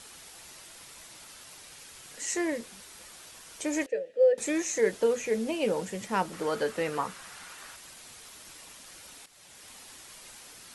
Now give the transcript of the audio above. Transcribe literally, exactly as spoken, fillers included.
是，就是整个知识都是内容是差不多的，对吗？